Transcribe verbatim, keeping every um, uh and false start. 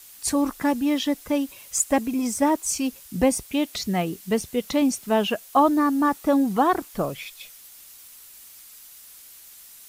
córka bierze tej stabilizacji bezpiecznej, bezpieczeństwa, że ona ma tę wartość.